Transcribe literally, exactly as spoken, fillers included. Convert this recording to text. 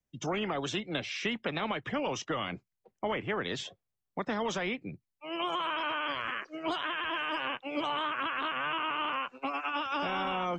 dream I was eating a sheep, and now my pillow's gone. Oh, wait, here it is. What the hell was I eating? Oh,